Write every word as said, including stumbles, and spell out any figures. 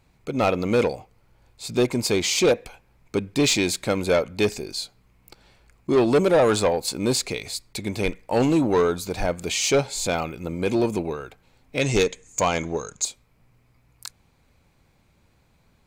but not in the middle. So they can say ship, but dishes comes out dithes. We will limit our results in this case to contain only words that have the sh sound in the middle of the word and hit Find Words.